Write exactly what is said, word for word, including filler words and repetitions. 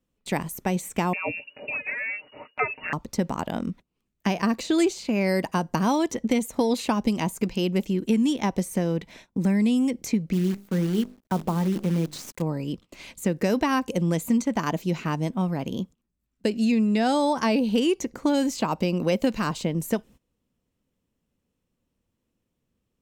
dress by scalp top to bottom. I actually shared about this whole shopping escapade with you in the episode, Learning to Be Free, a Body Image Story. So go back and listen to that if you haven't already. But you know I hate clothes shopping with a passion, so